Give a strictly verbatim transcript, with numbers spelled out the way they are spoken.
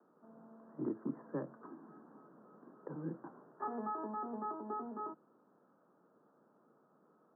And if we set to it,